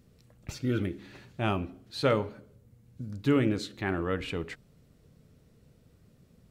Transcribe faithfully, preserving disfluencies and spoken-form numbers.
Excuse me. Um, so doing this kind of roadshow